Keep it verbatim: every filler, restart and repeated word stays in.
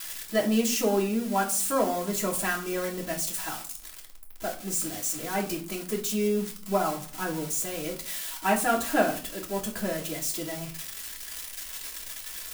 Let me assure you once for all that your family are in the best of health. But, Miss Leslie, I did think that you, well, I will say it, I felt hurt at what occurred yesterday.